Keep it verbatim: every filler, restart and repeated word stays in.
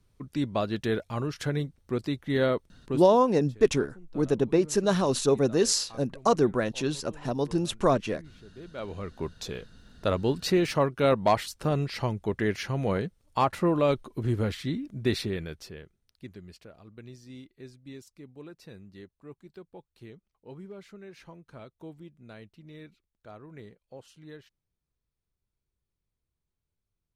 Long and bitter were the debates in the House over this and other branches of Hamilton's project. তারা বলছে সরকার বাসস্থান সংকটের সময় আঠারো লাখ অভিবাসী দেশে এনেছে, কিন্তু মিস্টার আলবানিজি এসবিএসকে বলেছেন যে প্রকৃতপক্ষে অভিবাসনের সংখ্যা কোভিড নাইন্টিনের কারণে অস্ট্রেলিয়ার